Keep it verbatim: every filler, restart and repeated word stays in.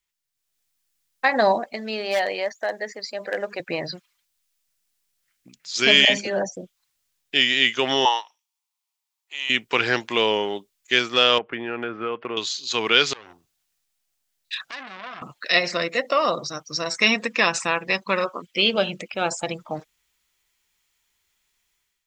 Ah, no, en mi día a día está el decir siempre lo que pienso. Sí, Siempre ha sido así. y y cómo y, por ejemplo, ¿qué es la opiniones de otros sobre eso? Ah, no, eso hay de todo. O sea, tú sabes que hay gente que va a estar de acuerdo contigo, hay gente que va a estar en contra.